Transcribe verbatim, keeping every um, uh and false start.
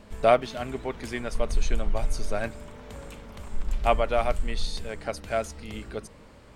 Da habe ich ein Angebot gesehen, das war zu schön, um wahr zu sein. Aber da hat mich äh, Kaspersky Gott